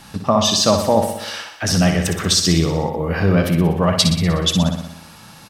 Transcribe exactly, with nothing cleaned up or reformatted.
to pass yourself off as an Agatha Christie or, or whoever your writing heroes might